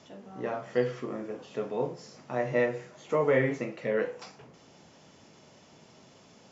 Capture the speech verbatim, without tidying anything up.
ya fresh fruit and vegetables I have strawberries and carrots